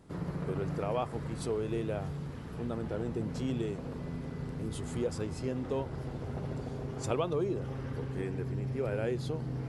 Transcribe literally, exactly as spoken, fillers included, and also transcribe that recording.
pero el trabajo que hizo Vilela fundamentalmente en Chile, en su Fiat seiscientos, salvando vidas, porque en definitiva era eso.